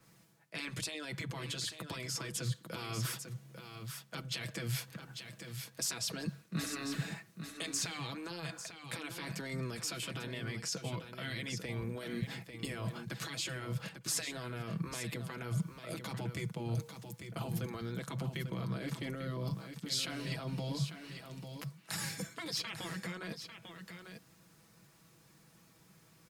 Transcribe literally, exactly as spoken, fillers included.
and pretending like people are just blank slates of, of, of objective, objective assessment. Mm-hmm. And so I'm not so kind of factoring like social dynamics or, or anything when, you know, the pressure of sitting on a mic in front of a couple people, hopefully more than a couple people at my funeral, just trying to be humble. I'm just trying to work on it.